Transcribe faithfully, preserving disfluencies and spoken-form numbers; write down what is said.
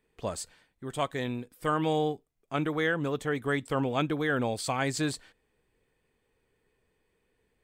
plus. You were talking thermal underwear, military-grade thermal underwear in all sizes.